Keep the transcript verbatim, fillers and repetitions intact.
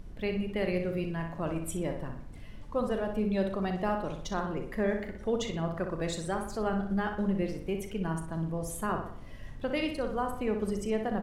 Предните редови на коалицијата. Конзервативниот коментатор Чарли Кирк почина откако беше застрелан на универзитетски настан во САД. Пратеници од власти и опозицијата